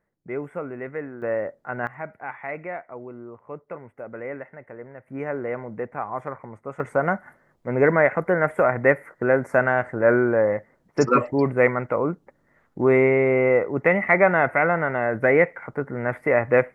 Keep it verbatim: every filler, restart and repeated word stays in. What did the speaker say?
بيوصل لليفل آه، انا هبقى حاجة، او الخطة المستقبلية اللي احنا اتكلمنا فيها اللي هي مدتها عشرة خمستاشر سنة، من غير ما يحط لنفسه اهداف خلال سنة، خلال آه، ست بالظبط. شهور زي ما انت قلت. و... وتاني حاجة انا فعلا انا زيك حطيت لنفسي اهداف